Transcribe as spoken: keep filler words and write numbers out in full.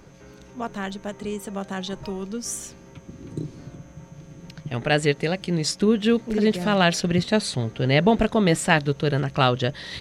Boa tarde, Patrícia. Boa tarde a todos. É um prazer tê-la aqui no estúdio para a gente falar sobre este assunto, né? É bom, para começar, doutora Ana Cláudia,